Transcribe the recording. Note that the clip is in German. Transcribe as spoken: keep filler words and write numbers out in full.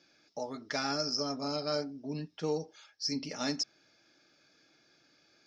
Ogasawara-gundō sind die einzigen